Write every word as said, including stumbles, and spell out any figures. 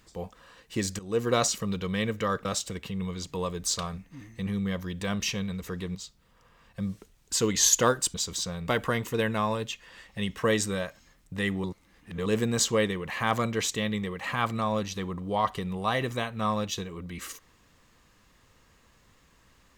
He has delivered us from the domain of darkness to the kingdom of his beloved Son, mm-hmm. in whom we have redemption and the forgiveness. And so he starts of sin by praying for their knowledge, and he prays that they will live in this way, they would have understanding, they would have knowledge, they would walk in light of that knowledge, that it would be